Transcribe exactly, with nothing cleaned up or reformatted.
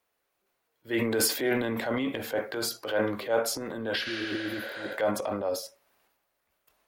Wegen des fehlenden Kamineffektes brennen Kerzen in der Spielwelt ganz anders.